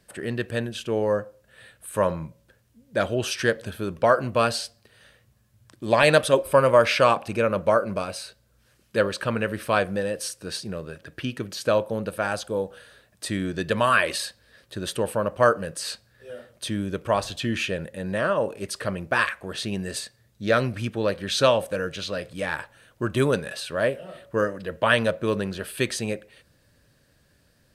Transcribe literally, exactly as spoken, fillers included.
after Independence Store, from that whole strip, the, the Barton bus, lineups out front of our shop to get on a Barton bus. There was coming every five minutes. This, you know, the, the peak of Stelco and Dofasco, to the demise, to the storefront apartments, yeah. to the prostitution, and now it's coming back. We're seeing this young people like yourself that are just like, yeah, we're doing this, right? Yeah. We're they're buying up buildings, they're fixing it.